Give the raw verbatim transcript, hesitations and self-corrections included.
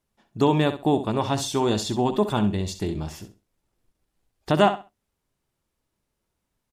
動脈硬化の発症や死亡と関連しています。ただ、